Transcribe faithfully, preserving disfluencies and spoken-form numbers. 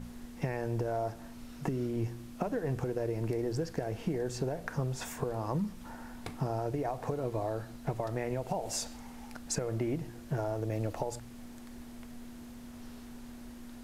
And uh, the other input of that AND gate is this guy here, so that comes from uh, the output of our, of our manual pulse. So indeed, uh, the manual pulse